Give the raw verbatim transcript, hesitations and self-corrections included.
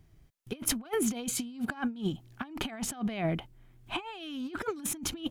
It's Wednesday, so you've got me. I'm Carousel Baird. Hey, you can listen to me